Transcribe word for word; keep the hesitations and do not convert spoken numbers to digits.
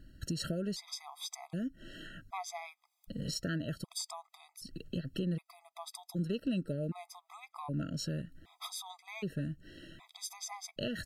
Die scholen zichzelf stellen. Maar zij staan echt op het standpunt. Ja, kinderen kunnen pas tot ontwikkeling komen en tot bloei komen als ze gezond leven. Dus daar zijn ze echt